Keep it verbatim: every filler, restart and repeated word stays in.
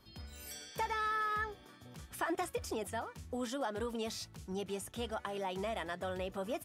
Tada! Fantastycznie, co? Użyłam również niebieskiego eyelinera na dolnej powiece.